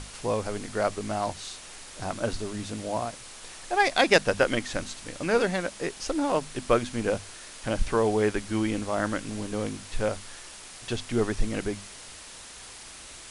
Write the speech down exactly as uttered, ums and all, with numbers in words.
flow, having to grab the mouse um, as the reason why. And I, I get that. That makes sense to me. On the other hand, it, somehow it bugs me to kind of throw away the G U I environment and windowing to just do everything in a big